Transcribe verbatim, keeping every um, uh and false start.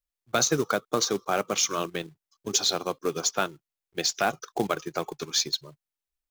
Va ser educat pel seu pare personalment, un sacerdot protestant, més tard convertit al catolicisme.